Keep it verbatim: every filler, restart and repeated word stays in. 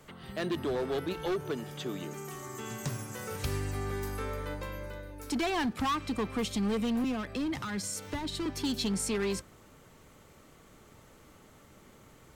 and the door will be opened to you. Today on Practical Christian Living, we are in our special teaching series